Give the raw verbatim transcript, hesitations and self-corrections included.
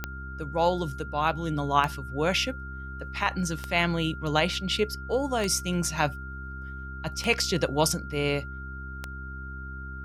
the role of the Bible in the life of worship, the patterns of family relationships, all those things have a texture that wasn't there